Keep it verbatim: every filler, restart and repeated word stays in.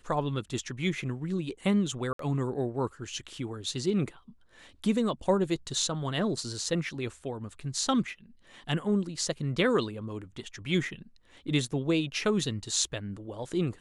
problem of distribution really ends where owner or worker secures his income. Giving a part of it to someone else is essentially a form of consumption, and only secondarily a mode of distribution. It is the way chosen to spend the wealth income.